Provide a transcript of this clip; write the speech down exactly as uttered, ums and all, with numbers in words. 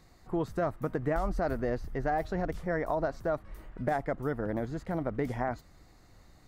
Cool stuff. But the downside of this is I actually had to carry all that stuff back up river, and it was just kind of a big hassle.